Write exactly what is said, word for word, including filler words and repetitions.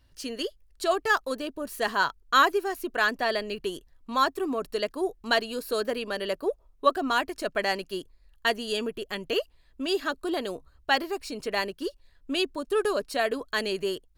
చింది, ఛోటా ఉదేపుర్ సహా ఆదివాసి ప్రాంతాలన్నిటి మాతృమూర్తులకు మరియు సోదరీమణులకు ఒక మాట చెప్పడానికి, అది ఏమిటి అంటే, మీ హక్కులను పరిరక్షించడానికి మీ పుత్రుడు వచ్చాడు అనేదే.